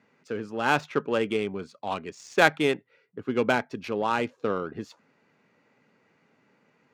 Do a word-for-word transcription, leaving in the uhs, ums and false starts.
So his last triple A game was August second. If we go back to July third, his